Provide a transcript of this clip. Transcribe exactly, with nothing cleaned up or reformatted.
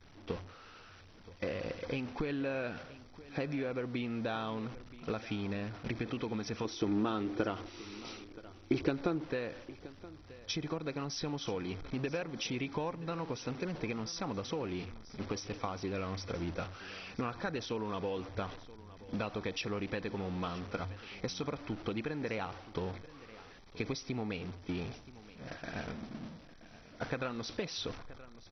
E in quel "Have you ever been down?" alla fine, ripetuto come se fosse un mantra, il cantante ci ricorda che non siamo soli. I The Verve ci ricordano costantemente che non siamo da soli in queste fasi della nostra vita. Non accade solo una volta, dato che ce lo ripete come un mantra, e soprattutto di prendere atto che questi momenti eh, accadranno spesso,